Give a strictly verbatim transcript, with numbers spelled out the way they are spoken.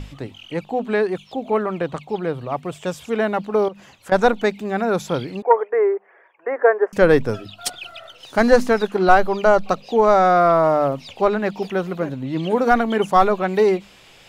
ఉంటాయి, ఎక్కువ ప్లేస్ ఎక్కువ కోళ్ళు ఉంటాయి తక్కువ ప్లేస్లో, అప్పుడు స్ట్రెస్ ఫీల్ అయినప్పుడు ఫెదర్ పెక్కింగ్ అనేది వస్తుంది. ఇంకొకటి డీకంజెస్టెడ్ అవుతుంది. కంజెస్టెడ్ లేకుండా తక్కువ కోళ్ళని ఎక్కువ ప్లేస్లో పెంచండి. ఈ మూడు కనుక మీరు ఫాలో కండి,